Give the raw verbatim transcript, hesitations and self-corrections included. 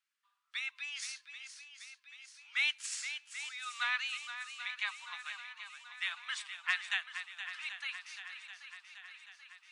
Babies, mates, who you marry, be careful of them. They are missed and that. Three things.